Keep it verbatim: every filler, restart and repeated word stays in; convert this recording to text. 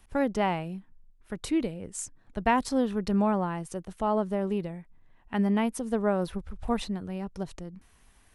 For a day, for two days, the bachelors were demoralized at the fall of their leader, and the Knights of the Rose were proportionately uplifted.